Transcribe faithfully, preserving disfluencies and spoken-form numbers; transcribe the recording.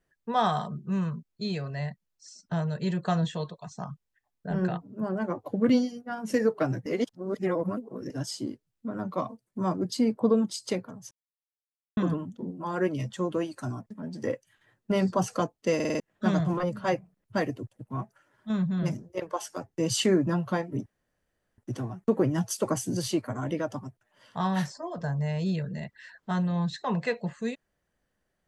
まあ、うん、いいよね。あの、イルカのショーとかさ。なんか、うん。まあなんか小ぶりな水族館だって、エリート広場でだし、まあなんか、まあうち子供ちっちゃいからさ、子うん、供と回るにはちょうどいいかなって感じで、年パス買って、なんかたうん、まに帰、帰るときとか、うん、うん。ね、年パス買って週何回も行ってたわ。特に夏とか涼しいからありがたかった。ああ、そうだね。いいよね。あの、しかも結構冬